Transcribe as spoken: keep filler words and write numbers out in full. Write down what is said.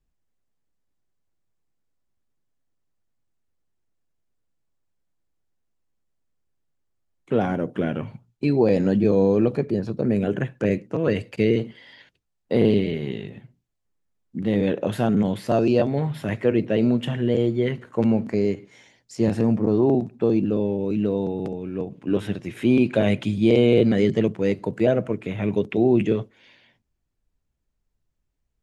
Claro, claro. Y bueno, yo lo que pienso también al respecto es que, eh, de ver, o sea, no sabíamos, sabes que ahorita hay muchas leyes como que si haces un producto y lo, y lo, lo, lo certificas, equis ye, nadie te lo puede copiar porque es algo tuyo.